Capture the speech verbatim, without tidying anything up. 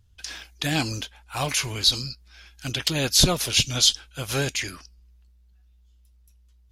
damned altruism and declared selfishness a virtue.